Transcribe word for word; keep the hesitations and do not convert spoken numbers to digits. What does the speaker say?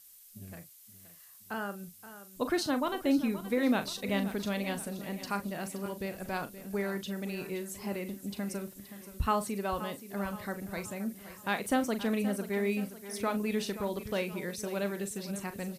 Okay. Um, well, Christian, I want to thank you very much again for joining us and, and talking to us a little bit about where Germany is headed in terms of policy development around carbon pricing. Uh, it sounds like Germany has a very strong leadership role to play here, so whatever decisions happen